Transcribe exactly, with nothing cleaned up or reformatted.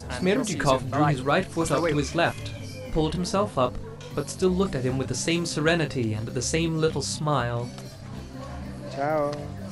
Smerdyakov drew his right foot up to his left, pulled himself up, but still looked at him with the same serenity and the same little smile. Ciao.